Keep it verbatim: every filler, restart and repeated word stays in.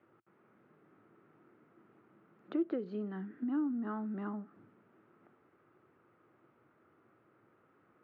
Тетя Зина мяу мяу мяу.